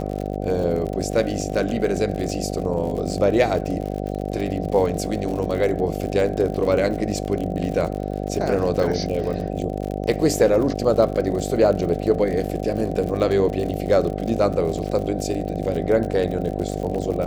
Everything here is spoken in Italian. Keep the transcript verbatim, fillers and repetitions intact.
eh, questa visita. Lì per esempio esistono svariati trading points, quindi uno magari può effettivamente trovare anche disponibilità se eh, prenota con, con anticipo. E questa era l'ultima tappa di questo viaggio, perché io poi effettivamente non l'avevo pianificato più di tanto, avevo soltanto inserito di fare il Grand Canyon e questo famoso